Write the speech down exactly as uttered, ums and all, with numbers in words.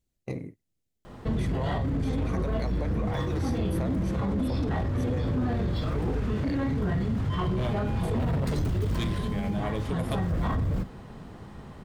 يعني مش اللي هو مش حاجة أنا باكله عادي، بس فاهم مش اللي هو المفضل بالنسبة لي. فاهمني؟ لا بصراحة بحب البطيخ يعني على طول أحط